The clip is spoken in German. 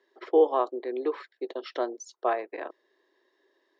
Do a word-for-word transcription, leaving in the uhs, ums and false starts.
hervorragenden Luftwiderstands beiwerfen.